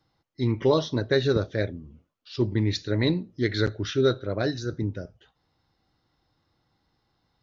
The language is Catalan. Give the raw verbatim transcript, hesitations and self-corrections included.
inclòs neteja de ferm, subministrament i execució de treballs de pintat.